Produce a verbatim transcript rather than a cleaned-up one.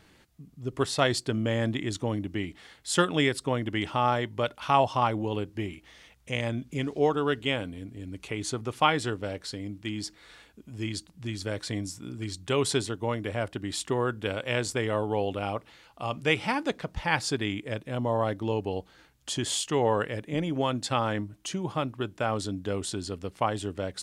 the precise demand is going to be. Certainly it's going to be high, but how high will it be? And in order, again, in, in the case of the Pfizer vaccine, these these these vaccines, these doses are going to have to be stored uh, as they are rolled out. Um, they have the capacity at M R I Global to store at any one time two hundred thousand doses of the Pfizer vaccine.